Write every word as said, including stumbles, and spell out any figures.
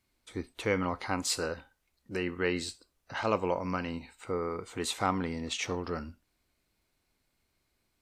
with terminal cancer. They raised a hell of a lot of money for, for his family and his children.